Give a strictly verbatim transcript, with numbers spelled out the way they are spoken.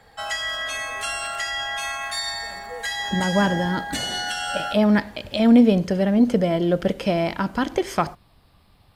Ma guarda, è, una- è un evento veramente bello perché a parte il fatto